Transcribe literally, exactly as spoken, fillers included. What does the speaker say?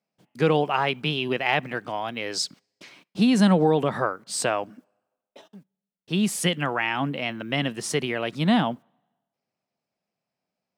good old I B with Abner gone is he's in a world of hurt. So he's sitting around, and the men of the city are like, you know,